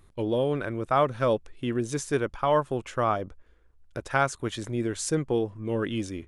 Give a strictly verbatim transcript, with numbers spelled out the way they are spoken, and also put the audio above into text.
Alone and without help, he resisted a powerful tribe, a task which is neither simple nor easy.